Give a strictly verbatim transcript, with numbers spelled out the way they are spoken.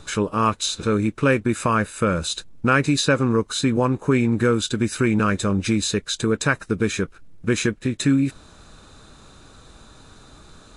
martial arts. So he played b five first, knight e seven, rook c one, queen goes to b three, knight on g six to attack the bishop, bishop d two, e